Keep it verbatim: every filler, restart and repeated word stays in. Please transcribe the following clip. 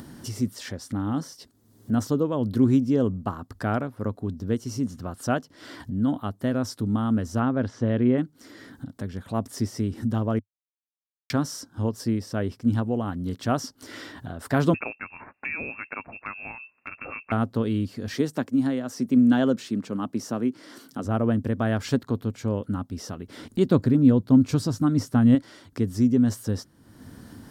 dvetisícšestnásť. Nasledoval druhý diel Bábkar v roku dvetisícdvadsať. No a teraz tu máme záver série, takže chlapci si dávali čas, hoci sa ich kniha volá Nečas. V každom táto ich šiesta kniha je asi tým najlepším, čo napísali a zároveň prepája všetko to, čo napísali. Je to krimi o tom, čo sa s nami stane, keď zídeme z cesty.